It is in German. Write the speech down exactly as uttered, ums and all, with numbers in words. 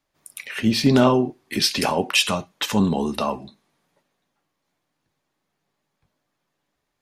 Chișinău ist die Hauptstadt von Moldau.